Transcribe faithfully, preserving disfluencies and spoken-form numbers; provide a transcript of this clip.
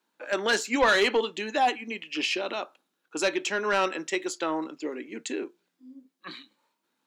unless you are able to do that, you need to just shut up. Because I could turn around and take a stone and throw it at you too.